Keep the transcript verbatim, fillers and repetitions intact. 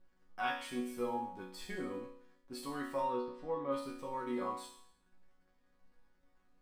action film The Tomb. The story follows the foremost authority on